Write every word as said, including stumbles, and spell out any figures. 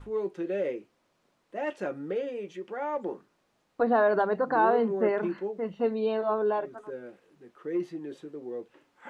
world today, that's a major problem. Pues la verdad me tocaba vencer ese miedo a hablar con the, the craziness of the world